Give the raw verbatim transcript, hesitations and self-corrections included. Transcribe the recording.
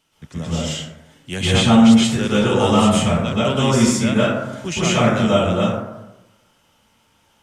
yaşanmışlıkları olan şarkılar. Dolayısıyla bu şarkılarla